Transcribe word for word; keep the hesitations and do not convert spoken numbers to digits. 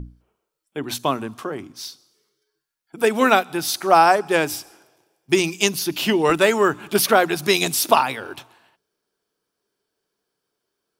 They responded in praise. They were not described as being insecure. They were described as being inspired.